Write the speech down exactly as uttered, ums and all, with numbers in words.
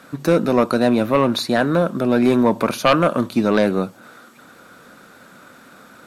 de l'Acadèmia Valenciana de la Llengua persona en qui delega.